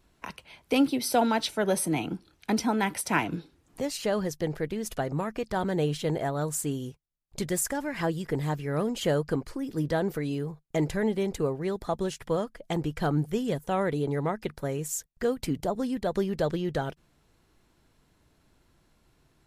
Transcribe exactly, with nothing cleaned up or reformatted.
Thank you so much for listening. Until next time. This show has been produced by Market Domination, L L C. To discover how you can have your own show completely done for you and turn it into a real published book and become the authority in your marketplace, go to w w w dot